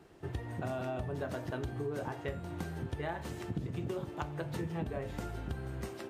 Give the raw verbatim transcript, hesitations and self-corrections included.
uh, mendapatkan Google AdSense. Ya, begitulah part kecilnya guys.